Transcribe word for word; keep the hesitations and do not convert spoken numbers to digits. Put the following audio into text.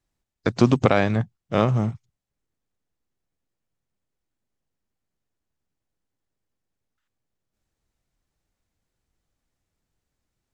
É tudo praia, né? Aham.